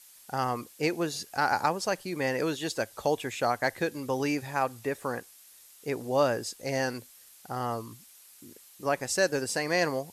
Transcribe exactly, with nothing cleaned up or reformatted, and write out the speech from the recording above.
Um, it was I, I was like you, man. It was just a culture shock. I couldn't believe how different it was, and um, like I said, they're the same animal,